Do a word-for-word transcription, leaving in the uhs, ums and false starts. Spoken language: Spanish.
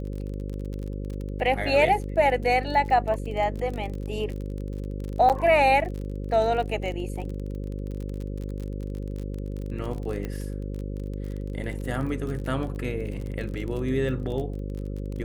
¿Prefieres perder la capacidad de mentir o creer todo lo que te dicen? No, pues, en este ámbito que estamos, que el vivo vive del bobo, yo